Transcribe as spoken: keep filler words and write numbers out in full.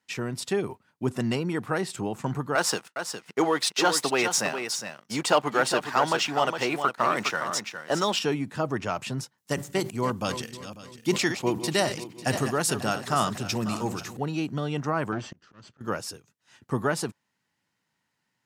insurance too, with the Name Your Price tool from Progressive. Progressive. It works just, it works the, way just the way it sounds. You tell Progressive, you tell Progressive how much you want to pay for car insurance, insurance, and they'll show you coverage options that fit your budget. Get your quote today at Progressive dot com to join the over twenty-eight million drivers who trust Progressive. Progressive.